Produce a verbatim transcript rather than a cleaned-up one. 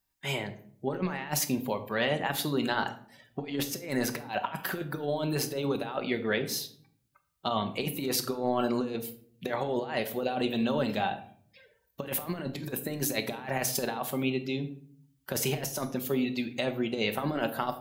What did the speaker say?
Man, what am I asking for? Bread? Absolutely not. What you're saying is, God, I could go on this day without your grace. Um, atheists go on and live their whole life without even knowing God. But if I'm going to do the things that God has set out for me to do, because he has something for you to do every day, if I'm going to accomplish